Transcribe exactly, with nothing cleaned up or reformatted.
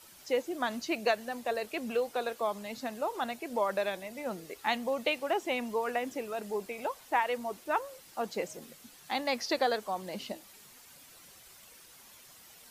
వచ్చేసి మంచి గంధం కలర్ కి బ్లూ కలర్ కాంబినేషన్ లో మనకి బార్డర్ అనేది ఉంది. అండ్ బూటీ కూడా same gold and silver బూటీలో sari మొత్తం వచ్చేసింది. And next colour combination